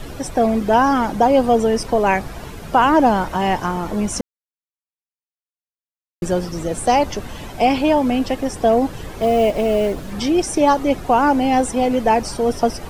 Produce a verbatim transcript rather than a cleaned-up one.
A questão da, da evasão escolar para a, a, o ensino aos dezessete é realmente a questão é, é, de se adequar, né, às realidades sociais